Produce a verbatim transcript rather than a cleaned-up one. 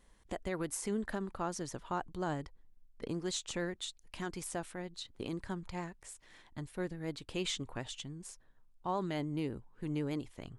that there would soon come causes of hot blood, the English church, the county suffrage, the income tax, and further education questions, all men knew who knew anything.